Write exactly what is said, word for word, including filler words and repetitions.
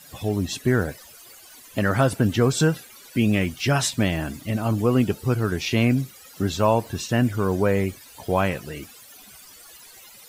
the Holy Spirit. And her husband Joseph, being a just man and unwilling to put her to shame, resolved to send her away quietly.